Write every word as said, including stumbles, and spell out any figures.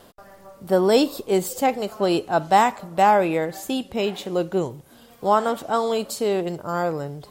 The lake is technically a back barrier seepage lagoon, one of only two in Ireland.